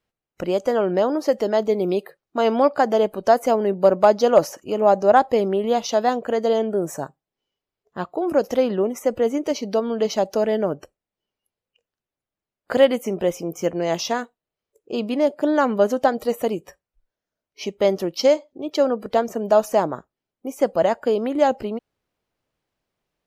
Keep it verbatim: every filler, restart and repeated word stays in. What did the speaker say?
Prietenul meu nu se temea de nimic, mai mult ca de reputația unui bărbat gelos. El o adora pe Emilia și avea încredere în dânsa. Acum vreo trei luni se prezintă și domnul de Chateau Renaud. Credeți în presimțiri, nu-i așa? Ei bine, când l-am văzut am tresărit. Și pentru ce? Nici eu nu puteam să-mi dau seama. Mi se părea că Emilia a primit